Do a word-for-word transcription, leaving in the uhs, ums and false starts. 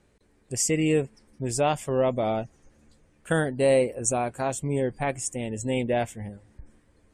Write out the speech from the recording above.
The city of Muzaffarabad, current-day Azad Kashmir, Pakistan, is named after him.